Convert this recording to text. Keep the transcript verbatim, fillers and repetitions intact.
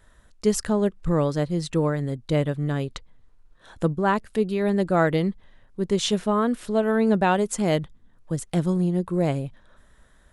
discolored pearls at his door in the dead of night. The black figure in the garden, with the chiffon fluttering about its head, was Evelina Gray.